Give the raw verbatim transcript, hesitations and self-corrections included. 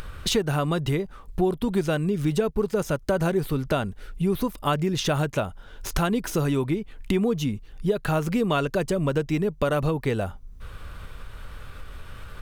सतराशे दहा मध्ये पोर्तुगीजांनी विजापूरचा सत्ताधारी सुलतान युसूफ आदिल शाहचा स्थानिक सहयोगी टिमोजी या खाजगी मालकाच्या मदतीने पराभव केला.